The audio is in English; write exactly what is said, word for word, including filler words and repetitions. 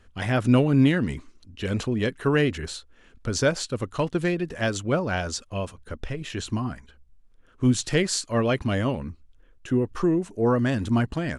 I have no one near me, gentle yet courageous, possessed of a cultivated as well as of capacious mind, whose tastes are like my own, to approve or amend my plan.